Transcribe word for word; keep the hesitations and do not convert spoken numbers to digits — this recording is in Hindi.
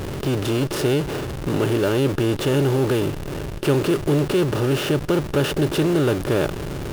की जीत से महिलाएं बेचैन हो गईं, क्योंकि उनके भविष्य पर प्रश्न चिन्ह लग गया।